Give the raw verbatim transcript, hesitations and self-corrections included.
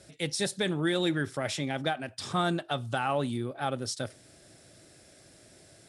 It's just been really refreshing. I've gotten a ton of value out of this stuff.